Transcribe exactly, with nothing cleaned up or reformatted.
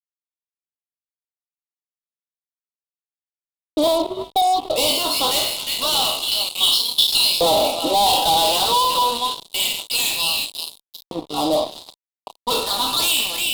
えー、じゃあそれは、まあその機会をやろうと思って、例えば、あの、こういう生クリーム